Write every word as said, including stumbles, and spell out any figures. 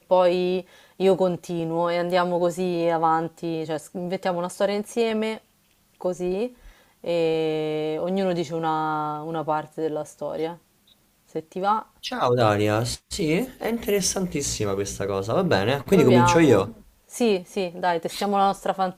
poi io continuo e andiamo così avanti, cioè s- inventiamo una storia insieme, così, e ognuno dice una, una parte della storia. Se ti va, Ciao Dalia, sì, è interessantissima questa cosa, va bene? Quindi comincio proviamo. io. Sì, sì, dai, testiamo la nostra fantasia.